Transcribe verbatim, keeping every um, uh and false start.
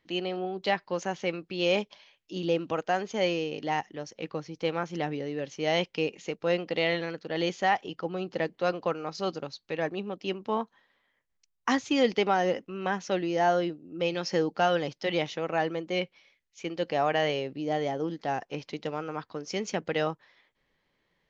tiene muchas cosas en pie y la importancia de la- los ecosistemas y las biodiversidades que se pueden crear en la naturaleza y cómo interactúan con nosotros, pero al mismo tiempo ha sido el tema de- más olvidado y menos educado en la historia. Yo realmente siento que ahora de vida de adulta estoy tomando más conciencia, pero